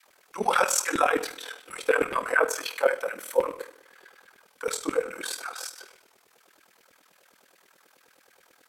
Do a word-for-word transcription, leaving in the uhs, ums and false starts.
Du hast geleitet durch deine Barmherzigkeit dein Volk, das du erlöst hast.